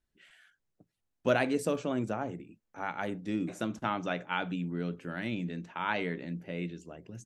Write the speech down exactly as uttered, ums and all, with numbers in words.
But I get social anxiety. I, I do. Sometimes like I be real drained and tired, and Paige is like, let's